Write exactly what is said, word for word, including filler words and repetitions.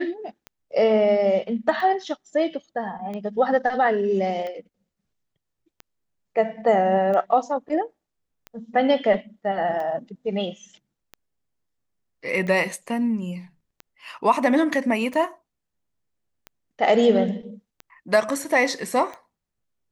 آه، انتحل شخصية أختها، يعني كانت واحدة تبع ال... كانت آه، رقاصة وكده. الثانية كانت آه، بنت ناس. ايه ده؟ استني، واحدة منهم كانت ميتة؟ تقريبا. ده قصة عشق صح؟